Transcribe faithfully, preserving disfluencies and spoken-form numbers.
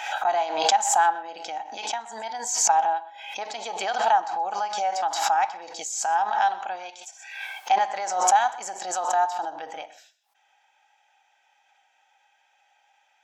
waar je mee kan samenwerken. Je kan met hen sparren. Je hebt een gedeelde verantwoordelijkheid, want vaak werk je samen aan een project. En het resultaat is het resultaat van het bedrijf.